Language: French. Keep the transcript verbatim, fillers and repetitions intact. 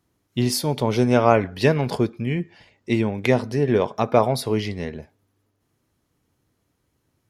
Ils sont en général bien entretenus et ont gardé leur apparence originelle.